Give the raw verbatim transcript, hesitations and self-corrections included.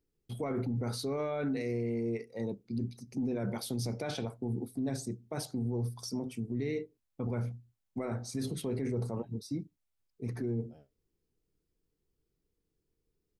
trop avec une personne et, elle, la personne s'attache alors qu'au au final, c'est pas ce que vous, forcément tu voulais. Enfin, bref, voilà, c'est des trucs sur lesquels je dois travailler aussi et que, Ouais.